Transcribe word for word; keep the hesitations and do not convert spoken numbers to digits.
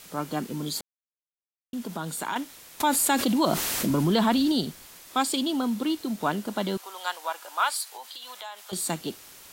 program imunisasi kebangsaan fasa kedua yang bermula hari ini. Fasa ini memberi tumpuan kepada golongan warga emas, O K U dan pesakit.